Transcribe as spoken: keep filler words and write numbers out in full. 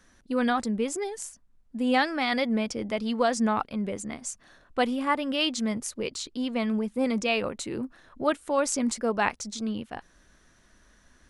You are not in business? The young man admitted that he was not in business, but he had engagements which, even within a day or two, would force him to go back to Geneva.